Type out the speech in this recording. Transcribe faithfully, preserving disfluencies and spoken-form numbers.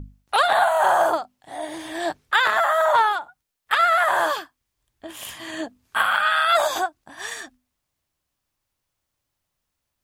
Ah! Ah! Ah! Ah!